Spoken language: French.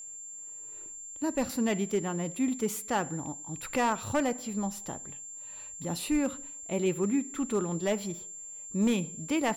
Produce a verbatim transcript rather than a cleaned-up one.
La personnalité d'un adulte est stable, en, en tout cas relativement stable. Bien sûr, elle évolue tout au long de la vie, mais dès la